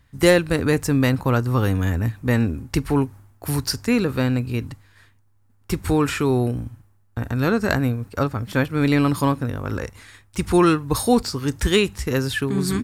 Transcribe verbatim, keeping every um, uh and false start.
הבדל בעצם בין כל הדברים האלה, בין טיפול קבוצתי לבין נגיד טיפול שהוא, אני לא יודעת, אני עוד פעם, משתמש במילים לא נכונות כנראה, אבל טיפול בחוץ, ריטריט, איזשהו